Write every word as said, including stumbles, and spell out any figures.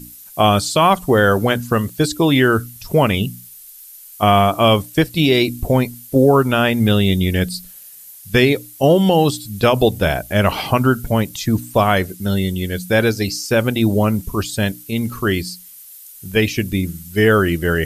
Uh, software went from fiscal year twenty uh, of fifty-eight point four nine million units. They almost doubled that at one hundred point two five million units. That is a seventy-one percent increase. They should be very, very